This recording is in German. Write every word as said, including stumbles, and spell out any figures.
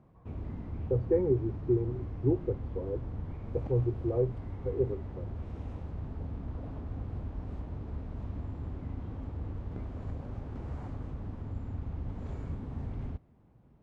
Das Gängesystem ist so verzweigt, dass man sich leicht verirren kann.